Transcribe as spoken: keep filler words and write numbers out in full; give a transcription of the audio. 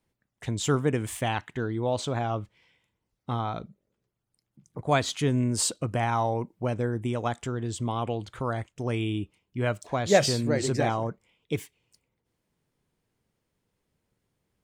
conservative factor. You also have uh, questions about whether the electorate is modeled correctly. You have questions yes, right, exactly. about if